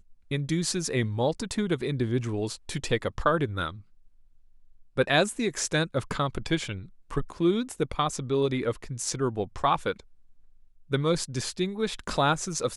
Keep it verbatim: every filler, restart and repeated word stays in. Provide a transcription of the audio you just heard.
induces a multitude of individuals to take a part in them. But as the extent of competition precludes the possibility of considerable profit, the most distinguished classes of